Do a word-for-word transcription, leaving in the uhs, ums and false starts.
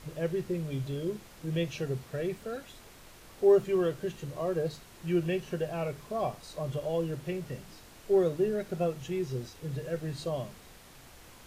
everything we do, we make sure to pray first. Or if you were a Christian artist, you would make sure to add a cross onto all your paintings, or a lyric about Jesus into every song.